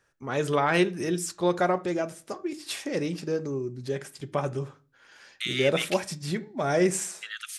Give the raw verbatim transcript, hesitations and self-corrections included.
Mas lá ele- eles colocaram uma pegada totalmente diferente, né, do, do Jack Stripador. Ele era Ele, forte demais.